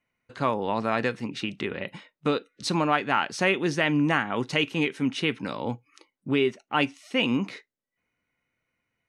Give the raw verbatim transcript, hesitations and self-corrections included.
Cole, although I don't think she'd do it, but someone like that, say it was them now taking it from Chibnall with, I think,